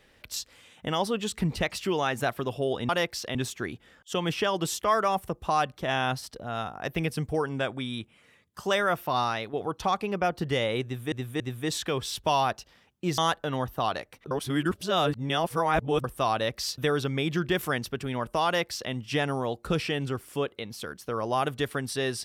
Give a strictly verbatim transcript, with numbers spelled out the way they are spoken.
and also just contextualize that for the whole robotics industry. So, Michelle, to start off the podcast, uh, I think it's important that we clarify what we're talking about today. The, the, the Visco Spot is not an orthotic. Orthotics. There is a major difference between orthotics and general cushions or foot inserts. There are a lot of differences.